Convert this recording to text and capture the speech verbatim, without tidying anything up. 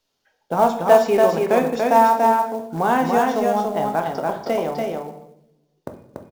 De hospita siet oan de keukenstafel, moarnsjas oan en wachtet op Theo.